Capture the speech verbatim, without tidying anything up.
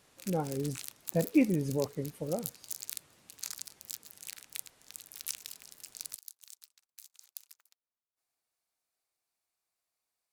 recognize that it is working for us.